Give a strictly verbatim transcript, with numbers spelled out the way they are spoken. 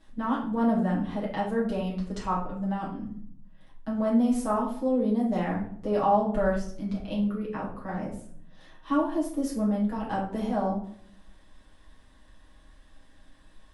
Not one of them had ever gained the top of the mountain, and when they saw Florina there, they all burst into angry outcries. "How has this woman got up the hill?"